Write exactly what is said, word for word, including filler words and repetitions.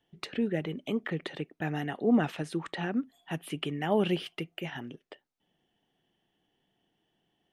Betrüger den Enkeltrick bei meiner Oma versucht haben, hat sie genau richtig gehandelt.